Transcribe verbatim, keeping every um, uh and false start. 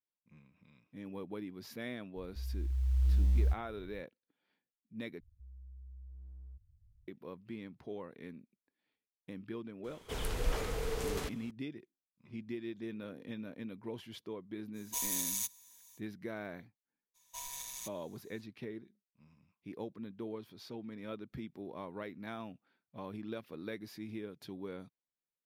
Mm-hmm. And what, what he was saying was to to get out of that negative of being poor and and building wealth. And he did it. He did it in a in a in a grocery store business. And this guy uh, was educated. Mm-hmm. He opened the doors for so many other people. Uh, right now, uh, he left a legacy here to where